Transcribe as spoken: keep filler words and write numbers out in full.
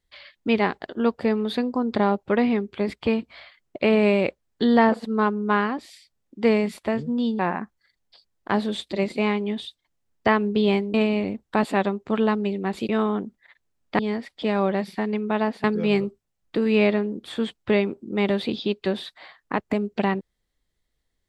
Mira, lo que hemos encontrado, por ejemplo, es que eh, las mamás de estas niñas a sus trece años también eh, pasaron por la misma situación. Niñas que ahora están embarazadas también Claro. tuvieron sus primeros hijitos a temprana.